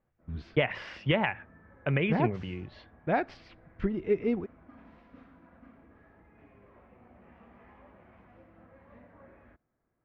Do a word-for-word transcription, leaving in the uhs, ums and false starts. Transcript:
Yes, yeah, amazing that's, reviews. That's pretty. It, it,